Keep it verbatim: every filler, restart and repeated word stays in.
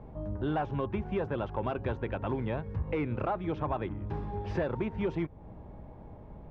Las noticias de las comarcas de Cataluña en Radio Sabadell. Servicios y...